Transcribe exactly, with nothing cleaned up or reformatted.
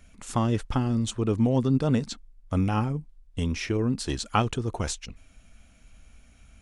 Five pounds would have more than done it, and now insurance is out of the question.